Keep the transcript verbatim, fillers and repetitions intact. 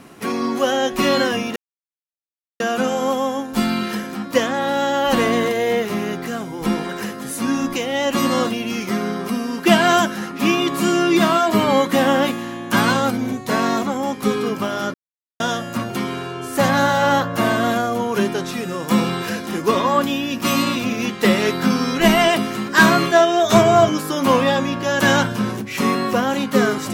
わけないだろう。誰かを助けるのに理由が必要かい。あんたの言葉だ。さあ俺たちの手を握ってくれ。あんたを追うその闇から引っ張り出して